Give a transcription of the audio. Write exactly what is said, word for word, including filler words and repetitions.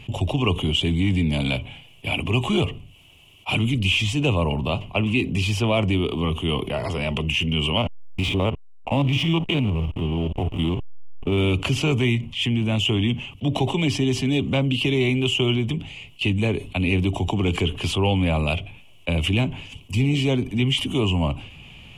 koku bırakıyor sevgili dinleyenler. Yani bırakıyor. Halbuki dişisi de var orada. Halbuki dişisi var diye bırakıyor. Yani, yani düşündüğün zaman dişi var. Ama dişi yok yani bırakıyor. O kokuyor. Ee, kısa değil, şimdiden söyleyeyim. Bu koku meselesini ben bir kere yayında söyledim. Kediler hani evde koku bırakır, kısır olmayanlar e, filan. Dinleyiciler demiştik ya o zaman.